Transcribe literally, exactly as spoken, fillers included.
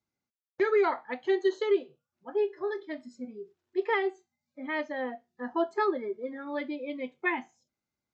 Here we are at Kansas City. Why do you call it Kansas City? Because it has a, a hotel in it, in Holiday Inn Express.